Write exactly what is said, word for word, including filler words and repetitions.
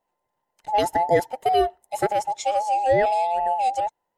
Место госпиталя, и, соответственно, через ее мы видим